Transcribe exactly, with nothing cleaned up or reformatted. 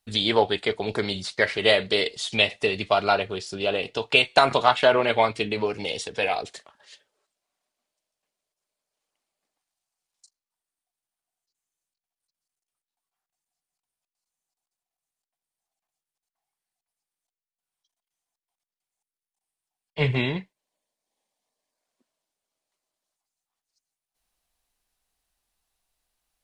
vivo perché comunque mi dispiacerebbe smettere di parlare questo dialetto, che è tanto caciarone quanto il livornese, peraltro. Mhm.